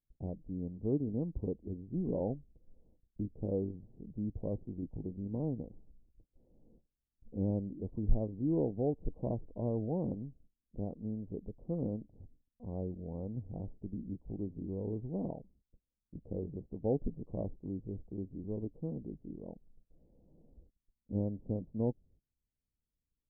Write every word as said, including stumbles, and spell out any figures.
at the inverting input is zero because V plus is equal to V minus. And if we have zero volts across R one, that means that the current I one has to be equal to zero as well. Because if the voltage across the resistor is zero, the current is zero. And since no